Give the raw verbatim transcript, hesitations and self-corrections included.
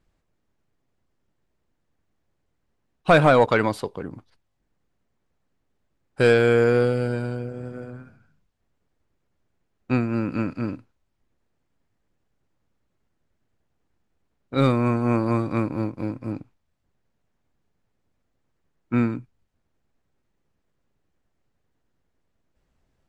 はいはい、わかります、わかります。へえ。うんうんうんうん。うんうんうんうんうんうんうんうん。うん。